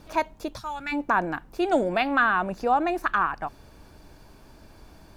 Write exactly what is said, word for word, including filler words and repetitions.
แค่ที่ท่อแม่งตันอะที่หนูแม่งมามึงคิดว่าแม่งสะอาดหรอ